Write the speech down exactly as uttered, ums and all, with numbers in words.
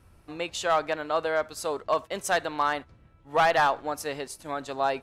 Make sure I'll get another episode of Inside the Mind right out once it hits two hundred likes.